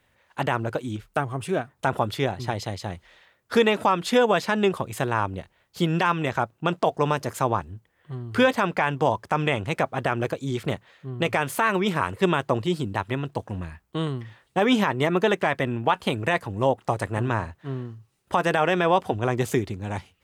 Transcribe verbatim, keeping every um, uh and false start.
อดัมแล้วก็อีฟตามความเชื่อตามความเชื่อใช่ๆๆคือในความเชื่อเวอร์ชันนึงของอิสลามเนี่ยหินดำเนี่ยครับมันตกลงมาจากสวรรค์เพื่อทำการบอกตำแหน่งให้กับอดัมแล้วก็อีฟเนี่ยในการสร้างวิหารขึ้นมาตรงที่หินดำเนี่ยมันตกลงมาและวิหารเนี้ยมันก็เลยกลายเป็นวัดแห่งแรกของโลกต่อจากนั้นมาพอจะเดาได้ไหมว่าผมกำลังจะสื่อถึงอะไร